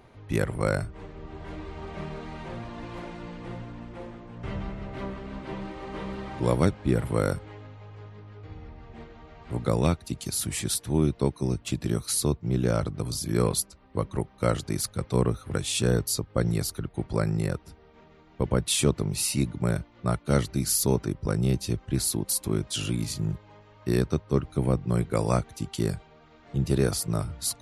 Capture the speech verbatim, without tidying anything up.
Первое. Глава первая. В галактике существует около четырехсот миллиардов звезд, вокруг каждой из которых вращаются по нескольку планет. По подсчетам Сигмы, на каждой сотой планете присутствует жизнь. И это только в одной галактике. Интересно, сколько